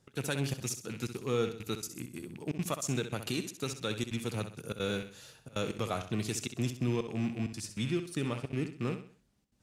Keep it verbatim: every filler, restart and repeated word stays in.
Ich würde sagen, ich habe das, das, das umfassende Paket, das er da geliefert hat, äh, äh, überrascht. Nämlich es geht nicht nur um, um diese Videos, die er machen will, ne?